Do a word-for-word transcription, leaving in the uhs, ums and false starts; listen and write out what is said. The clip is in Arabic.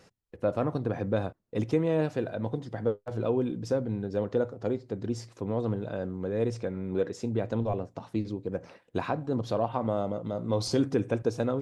ف- فانا كنت بحبها. الكيمياء في ال- ما كنتش بحبها في الاول بسبب ان زي ما قلت لك طريقه التدريس في معظم المدارس كان المدرسين بيعتمدوا على التحفيظ وكده. لحد ما بصراحه ما ما, ما ما وصلت لثالثه ثانوي